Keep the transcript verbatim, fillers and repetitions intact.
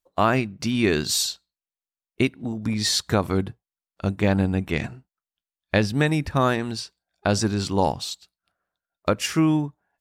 ideas. It will be discovered again and again, as many times as it is lost. A true